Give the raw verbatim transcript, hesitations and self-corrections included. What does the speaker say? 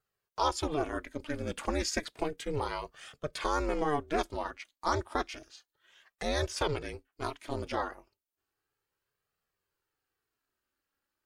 also led her to completing the twenty-six point two mile Bataan Memorial Death March on crutches and summiting Mount Kilimanjaro.